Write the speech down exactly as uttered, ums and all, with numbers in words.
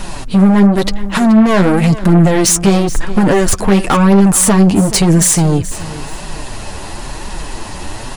He remembered how narrow had been their escape when Earthquake Island sank into the sea.